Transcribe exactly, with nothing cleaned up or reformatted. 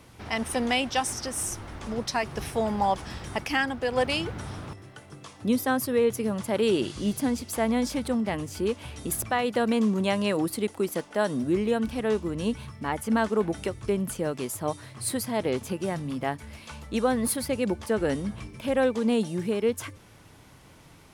And for me, justice will take the form of accountability. 뉴사우스웨일즈 경찰이 이천십사 년 실종 당시 이 스파이더맨 문양의 옷을 입고 있었던 윌리엄 테럴 군이 마지막으로 목격된 지역에서 수사를 재개합니다. 이번 수색의 목적은 테럴 군의 유해를 찾